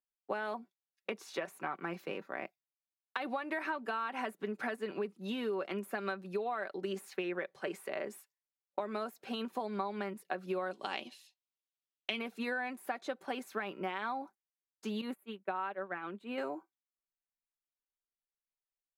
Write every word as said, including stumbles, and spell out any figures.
Well, it's just not my favorite. I wonder how God has been present with you in some of your least favorite places or most painful moments of your life. And if you're in such a place right now, do you see God around you?